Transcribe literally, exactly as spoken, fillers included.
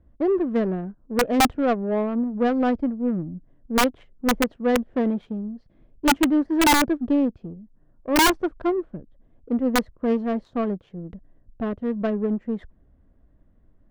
In the villa we enter a warm, well-lighted room, which, with its red furnishings, introduces a note of gaiety, almost of comfort, into this quasi-solitude, battered by wintry